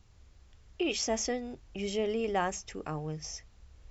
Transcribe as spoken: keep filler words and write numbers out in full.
each session usually lasts two hours